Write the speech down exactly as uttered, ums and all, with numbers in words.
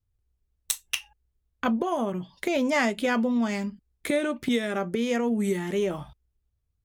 Aboro kï ïnya kï abongwën kelo pyerabïrö wie arïö.